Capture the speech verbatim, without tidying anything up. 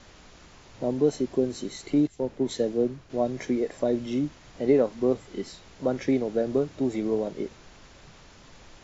Number sequence is T four two seven one three eight five G and date of birth is thirteen November two zero one eight.